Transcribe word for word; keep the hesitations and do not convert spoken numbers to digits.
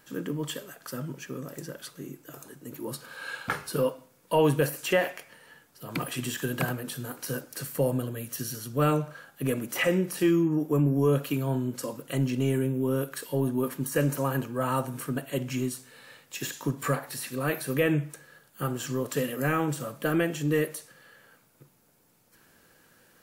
I'm going to double check that because I'm not sure that is actually that. I didn't think it was. So always best to check. So I'm actually just going to dimension that to, to four millimeters as well. Again, we tend to, when we're working on sort of engineering works, always work from centre lines rather than from edges. Just good practice if you like. So again, I'm just rotating it around. So I've dimensioned it.